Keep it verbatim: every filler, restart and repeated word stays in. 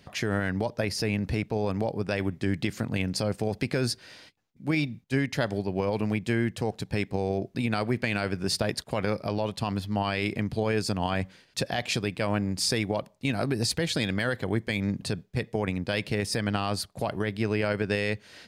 and what they see in people and what they would do differently and so forth, because we do travel the world and we do talk to people. You know, we've been over the States quite a, a lot of times, my employers and I, to actually go and see what, you know, especially in America, we've been to pet boarding and daycare seminars quite regularly over there.